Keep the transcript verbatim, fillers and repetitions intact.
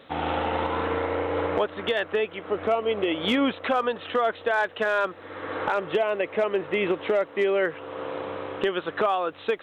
Once again, thank you for coming to use cummins trucks dot com. I'm John, the Cummins diesel truck dealer. Give us a call at six